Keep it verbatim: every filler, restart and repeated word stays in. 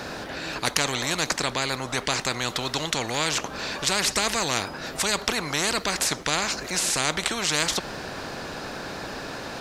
A Carolina, que trabalha no departamento odontológico, já estava lá. Foi a primeira a participar e sabe que o gesto